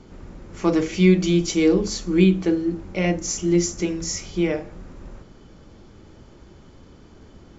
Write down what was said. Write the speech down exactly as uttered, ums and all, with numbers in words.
For the few details, read the ads listings here.